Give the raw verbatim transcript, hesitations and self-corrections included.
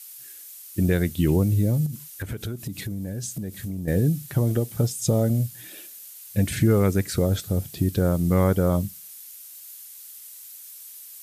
in der Region hier. Er vertritt die Kriminellsten der Kriminellen, kann man glaube ich fast sagen. Entführer, Sexualstraftäter, Mörder.